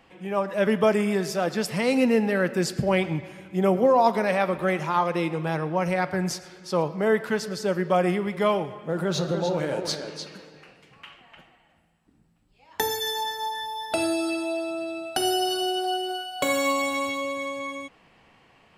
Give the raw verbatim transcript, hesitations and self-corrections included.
You know, everybody is uh, just hanging in there at this point, and, you know, we're all going to have a great holiday no matter what happens. So, Merry Christmas, everybody. Here we go. Merry Christmas to Moheads.